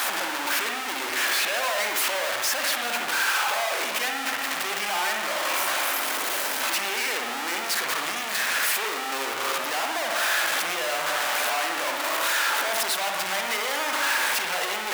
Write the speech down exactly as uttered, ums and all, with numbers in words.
kvindelige slaver ind for sex med dem, og igen, det er din egen lov. De er ikke mennesker på lige fod med de andre, de er ejendom. Oftest var det de har ingen ære, de har ingen